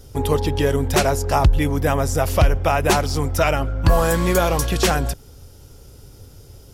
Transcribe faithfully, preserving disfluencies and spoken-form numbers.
اونطور که گرون تر از قبلی بودم، از زفر بعد ارزون ترم. مهم نی برام که چند